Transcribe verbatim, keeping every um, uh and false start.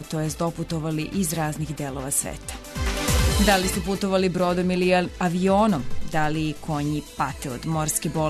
to jest doputovali iz raznih delova sveta. Da li ste putovali brodom ili avionom? Da li konji pate od morske bolesti?